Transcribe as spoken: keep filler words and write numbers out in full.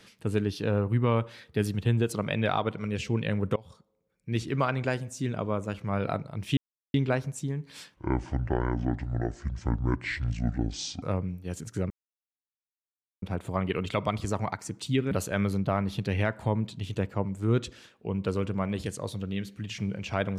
tatsächlich äh, rüber, der sich mit hinsetzt. Und am Ende arbeitet man ja schon irgendwo doch nicht immer an den gleichen Zielen, aber sag ich mal an, an vielen den gleichen Zielen. Äh, von daher sollte man auf jeden Fall matchen, sodass ähm, ja, es insgesamt halt vorangeht. Und ich glaube, manche Sachen akzeptiere, dass Amazon da nicht hinterherkommt, nicht hinterherkommen wird. Und da sollte man nicht jetzt aus unternehmenspolitischen Entscheidungen